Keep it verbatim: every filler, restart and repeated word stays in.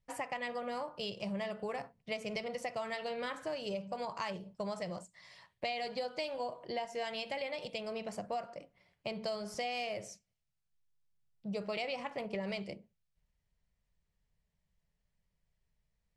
sacan algo nuevo y es una locura. Recientemente sacaron algo en marzo y es como, ay, ¿cómo hacemos? Pero yo tengo la ciudadanía italiana y tengo mi pasaporte. Entonces, yo podría viajar tranquilamente.